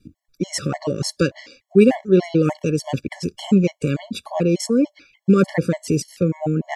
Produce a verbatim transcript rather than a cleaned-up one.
is high gloss, but we don't really like that as much because it can get damaged quite easily. My preference is for more